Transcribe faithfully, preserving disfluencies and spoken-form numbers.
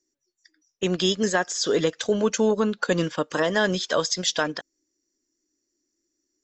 Im Gegensatz zu Elektromotoren können Verbrenner nicht aus dem Stand